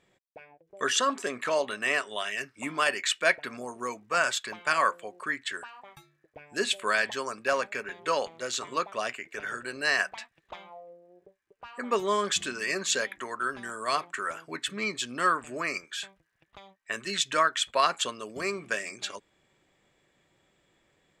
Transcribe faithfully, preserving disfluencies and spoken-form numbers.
For something called an antlion, you might expect a more robust and powerful creature. This fragile and delicate adult doesn't look like it could hurt a gnat. It belongs to the insect order Neuroptera, which means nerve wings. And these dark spots on the wing veins